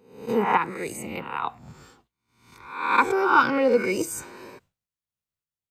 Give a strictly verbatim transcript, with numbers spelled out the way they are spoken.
I'm greasing it out. After I've gotten rid of the grease,